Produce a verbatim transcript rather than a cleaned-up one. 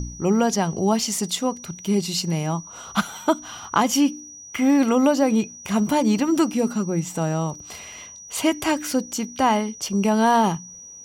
롤러장 오아시스 추억 돋게 해주시네요. 아직 그 롤러장이 간판 이름도 기억하고 있어요. 세탁소집 딸 진경아,